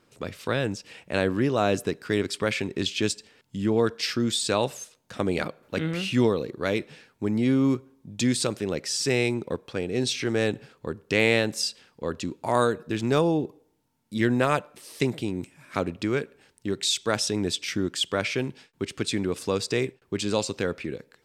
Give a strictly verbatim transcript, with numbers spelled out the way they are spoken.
my friends. And I realized that creative expression is just your true self coming out, like mm-hmm. purely, right? When you do something like sing or play an instrument or dance or do art, there's no, you're not thinking how to do it. You're expressing this true expression, which puts you into a flow state, which is also therapeutic.